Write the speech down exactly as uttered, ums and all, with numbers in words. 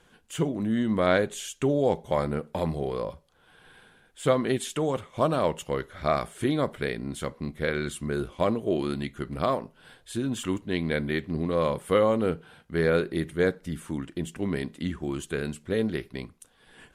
to nye meget store grønne områder. Som et stort håndaftryk har Fingerplanen, som den kaldes, med håndroden i København, siden slutningen af nitten fyrrerne været et værdifuldt instrument i hovedstadens planlægning.